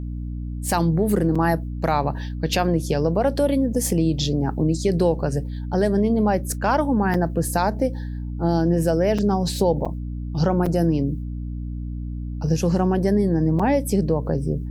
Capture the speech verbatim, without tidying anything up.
Сам Бувр не має права, хоча в них є лабораторні дослідження, у них є докази, але вони не мають скаргу, має написати е, незалежна особа, громадянин. Але ж у громадянина немає цих доказів.